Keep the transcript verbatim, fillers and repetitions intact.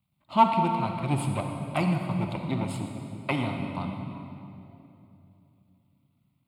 ꯍꯧꯈꯤꯕ ꯊꯥ ꯈꯔꯁꯤꯗ ꯑꯩꯅ ꯐꯪꯕ ꯆꯠꯂꯤꯕꯁꯤ ꯑꯩ ꯌꯥꯝꯅ ꯄꯥꯝꯃꯤ꯫